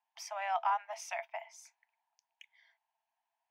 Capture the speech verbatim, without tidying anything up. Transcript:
soil on the surface.